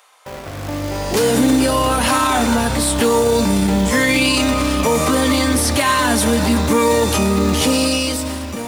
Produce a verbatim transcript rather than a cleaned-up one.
Wearing your heart like a stolen dream, opening skies with your broken keys.